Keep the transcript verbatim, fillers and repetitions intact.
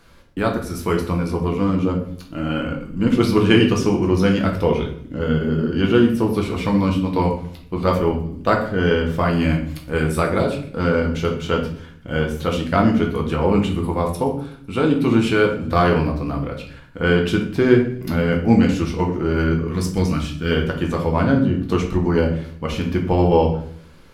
Ja tak ze swojej strony zauważyłem, że e, większość złodziei to są urodzeni aktorzy. E, jeżeli chcą coś osiągnąć, no to potrafią tak e, fajnie e, zagrać e, przed, przed e, strażnikami, przed oddziałowym czy wychowawcą, że niektórzy się dają na to nabrać. E, czy Ty e, umiesz już o, e, rozpoznać e, takie zachowania, gdzie ktoś próbuje właśnie typowo